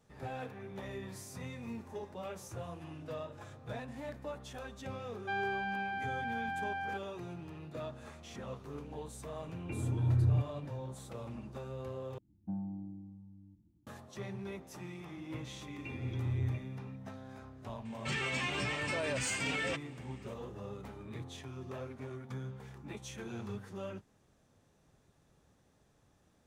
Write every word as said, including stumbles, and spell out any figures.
Her mevsim koparsam da ben hep açacağım gönül toprağında. Şahım olsan, sultan olsan da cenneti yeşil. Aman bu dağlar ne çığlar gördü, ne çığlıklar.